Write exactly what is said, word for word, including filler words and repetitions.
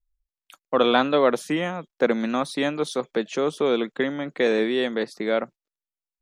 Orlando García terminó siendo sospechoso del crimen que debía investigar.